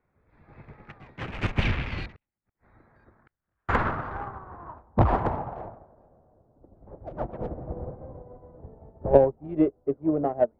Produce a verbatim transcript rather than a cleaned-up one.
Oh, if you did, if you would not have